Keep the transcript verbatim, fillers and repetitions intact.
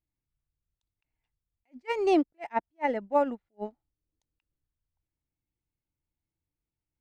Edze nim kple afia le bɔlu ƒom.